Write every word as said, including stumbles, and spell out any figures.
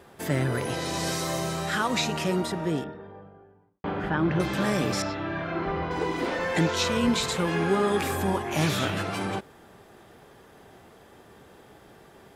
Fairy. How she came to be, found her place, and changed her world forever.